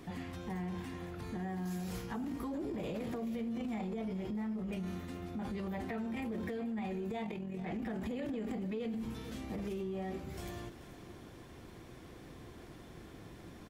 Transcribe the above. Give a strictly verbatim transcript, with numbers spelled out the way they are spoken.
à, à, ấm cúng để tôn vinh cái ngày gia đình Việt Nam của mình. Mặc dù là trong cái bữa cơm này thì gia đình thì vẫn còn thiếu nhiều thành viên, bởi vì